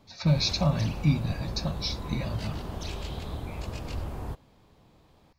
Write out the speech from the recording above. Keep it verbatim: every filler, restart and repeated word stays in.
The first time either had touched the other.